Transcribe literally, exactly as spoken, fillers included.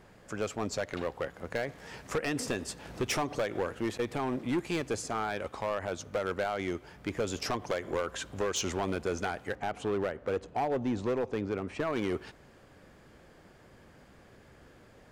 for just one second real quick, okay? For instance, the trunk light works. We say, Tone, you can't decide a car has better value because the trunk light works versus one that does not. You're absolutely right. But it's all of these little things that I'm showing you